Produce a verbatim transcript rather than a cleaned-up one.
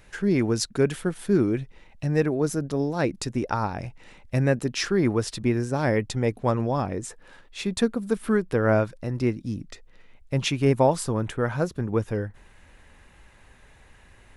tree was good for food, and that it was a delight to the eye, and that the tree was to be desired to make one wise, she took of the fruit thereof, and did eat. And she gave also unto her husband with her.